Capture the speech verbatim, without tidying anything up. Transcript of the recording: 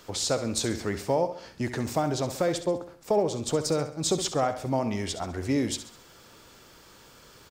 or seven two three four. You can find us on Facebook, follow us on Twitter and subscribe for more news and reviews.